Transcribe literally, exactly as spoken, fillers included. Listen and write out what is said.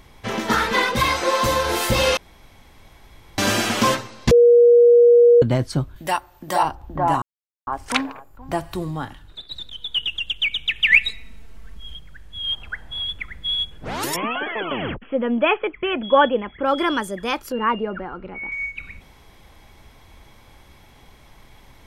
Deco. Da, da, da. Datum, datumar. sedamdeset pet godina programa za decu Radio Beograda.